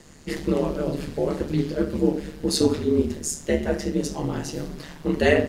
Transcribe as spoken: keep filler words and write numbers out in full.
noch, oder vor Ort bleibt jemand, der so kleine Details sieht wie ein Ameisen. Und der